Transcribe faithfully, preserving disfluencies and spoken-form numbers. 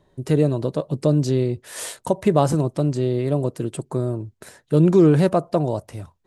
인테리어는 어떠, 어떤지, 커피 맛은 어떤지 이런 것들을 조금 연구를 해봤던 것 같아요.